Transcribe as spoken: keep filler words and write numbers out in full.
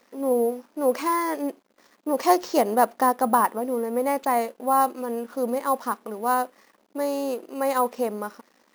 หนูหนูแค่หนูแค่เขียนแบบกากบาทไว้หนูเลยไม่แน่ใจว่ามันคือไม่เอาผักหรือว่าไม่ไม่เอาเค็มอะค่ะ